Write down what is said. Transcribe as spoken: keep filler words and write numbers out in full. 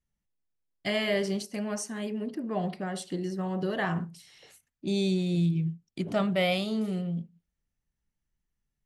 É, a gente tem um açaí muito bom que eu acho que eles vão adorar. E, e também.